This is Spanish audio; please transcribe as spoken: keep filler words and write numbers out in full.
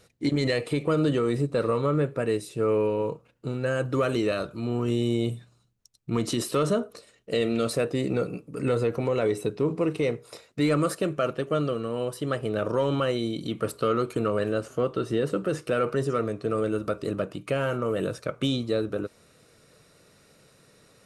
Y mira que cuando yo visité Roma me pareció una dualidad muy, muy chistosa. Eh, no sé a ti, no, no sé cómo la viste tú, porque digamos que en parte cuando uno se imagina Roma y, y pues todo lo que uno ve en las fotos y eso, pues claro, principalmente uno ve los Vati- el Vaticano, ve las capillas, ve